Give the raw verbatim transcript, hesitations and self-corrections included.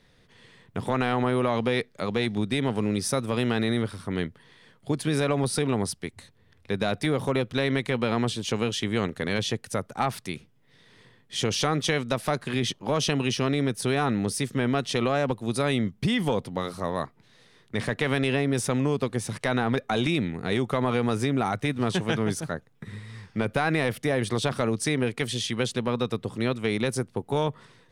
נכון, היום היו לו הרבה, הרבה עיבודים, אבל הוא ניסה דברים מעניינים וחכמים. חוץ מזה לא מוסרים לו מספיק. לדעתי הוא יכול להיות פליימקר ברמה של שובר שוויון, כנראה שקצת אהבתי. שושנצ'ב דפק ריש... רושם ראשוני מצוין, מוסיף ממד שלא היה בקבוצה עם פיבוט ברחבה. נחכה ונראה אם יסמנו אותו כשחקן אלים, היו כמה רמזים לעתיד מהשופט במשחק. נתניה הפתיע עם שלושה חלוצים, הרכב ששיבש לברדה את התוכניות ואילץ את פוקו